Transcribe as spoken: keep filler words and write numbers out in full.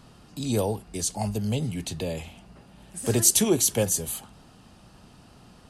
Eel is on the menu today, but it's too expensive.